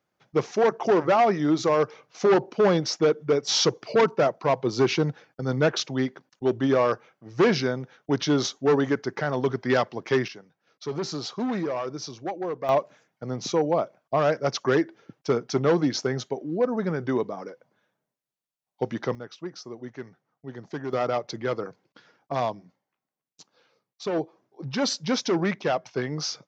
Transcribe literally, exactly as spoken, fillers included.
The four core values are four points that, that support that proposition, and the next week will be our vision, which is where we get to kind of look at the application. So this is who we are, this is what we're about, and then so what? All right, that's great to, to know these things, but what are we going to do about it? Hope you come next week so that we can we can figure that out together. Um, so just just to recap things,